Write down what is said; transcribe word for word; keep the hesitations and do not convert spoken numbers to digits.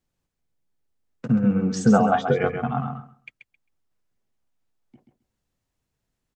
うん、素直な人を選ぶかな。